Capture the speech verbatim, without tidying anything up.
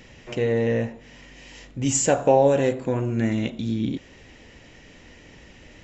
che dissapore con i